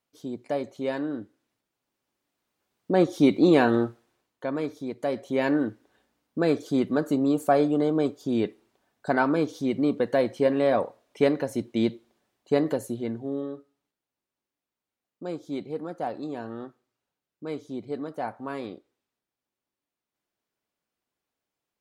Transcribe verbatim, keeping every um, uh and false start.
ขีดใต้เทียนไม่ขีดอิหยังก็ไม่ขีดใต้เทียนไม่ขีดมันสิมีไฟอยู่ในไม่ขีดคันเอาไม่ขีดนี่ไปใต้เทียนแล้วเทียนก็สิติดเทียนก็สิเห็นรูไม่ขีดเฮ็ดมาจากอิหยังไม่ขีดเฮ็ดมาจากไม้